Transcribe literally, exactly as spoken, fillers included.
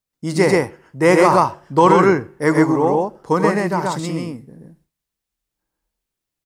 이제, 이제 내가, 내가 너를 애굽으로 보내리라 하시니